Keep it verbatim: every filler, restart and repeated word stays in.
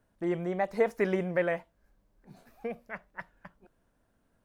ทีมนี้แม่เทพศิรินไปเลย